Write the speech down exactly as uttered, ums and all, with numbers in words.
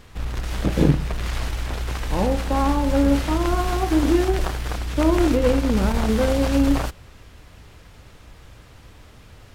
Oh, Father, Father, you show me my way.